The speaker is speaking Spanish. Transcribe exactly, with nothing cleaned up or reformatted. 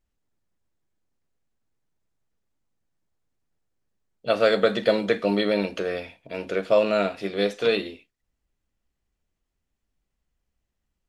O sea que prácticamente conviven entre, entre fauna silvestre y...